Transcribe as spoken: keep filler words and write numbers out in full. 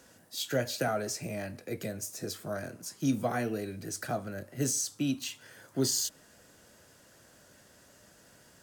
stretched out his hand against his friends. He violated his covenant. His speech was